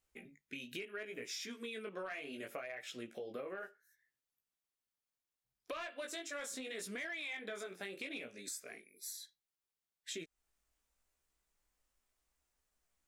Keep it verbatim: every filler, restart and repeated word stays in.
be getting ready to shoot me in the brain if I actually pulled over. But what's interesting is Marianne doesn't think any of these things. She